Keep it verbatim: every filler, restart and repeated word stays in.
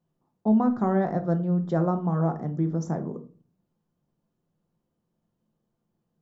Omar Khayyam Avenue Jalan Molek and Riverside Road